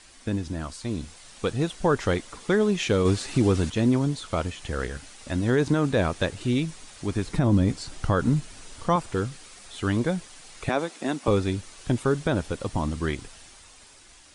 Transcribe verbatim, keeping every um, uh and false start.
than is now seen. But his portrait clearly shows he was a genuine Scottish Terrier, and there is no doubt that he, with his kennelmates Tartan, Crofter, Syringa, Cavac, and Posey, conferred benefit upon the breed.